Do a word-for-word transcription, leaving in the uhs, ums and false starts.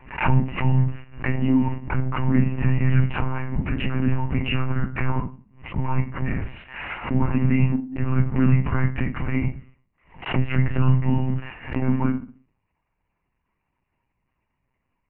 Phones, and you agree to use time to try to help each other out like this. What I mean is like really practically. For example, and what